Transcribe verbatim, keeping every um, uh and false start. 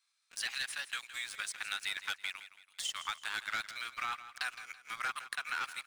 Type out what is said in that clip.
زحلفة لوكويز بس حنا زين حبيرو تشوحات هاجرات مبرا قرن مبرا قرن أفريقيا